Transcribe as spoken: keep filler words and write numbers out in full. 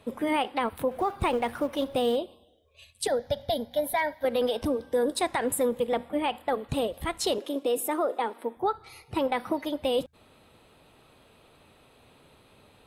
quy hoạch đảo Phú Quốc thành đặc khu kinh tế. Chủ tịch tỉnh Kiên Giang vừa đề nghị Thủ tướng cho tạm dừng việc lập quy hoạch tổng thể phát triển kinh tế xã hội đảo Phú Quốc thành đặc khu kinh tế.